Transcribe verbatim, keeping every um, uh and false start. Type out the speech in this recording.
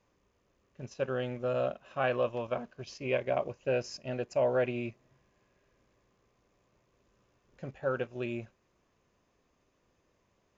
considering the high level of accuracy I got with this, and it's already comparatively